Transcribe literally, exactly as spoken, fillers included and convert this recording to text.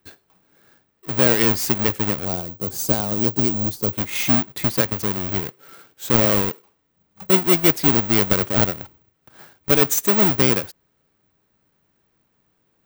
there is significant lag. The sound, you have to get used to, like, you shoot, two seconds later you hear it. So it, it gets you to be a better, I don't know. But it's still in beta.